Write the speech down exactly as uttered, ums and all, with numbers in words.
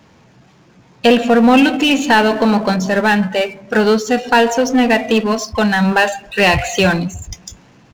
El formol utilizado como conservante produce falsos negativos con ambas reacciones.